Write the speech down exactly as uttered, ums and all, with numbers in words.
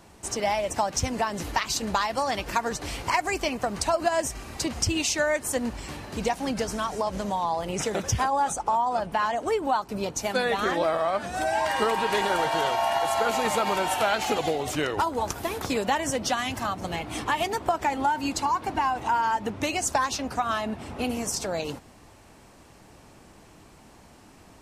Today, it's called Tim Gunn's Fashion Bible, and it covers everything from togas to T-shirts, and he definitely does not love them all, and he's here to tell us all about it. We welcome you, Tim Gunn. Thank you, Lara. Thrilled to be here with you, especially someone as fashionable as you. Oh, well, thank you. That is a giant compliment. Uh, in the book, I love you talk about uh, the biggest fashion crime in history.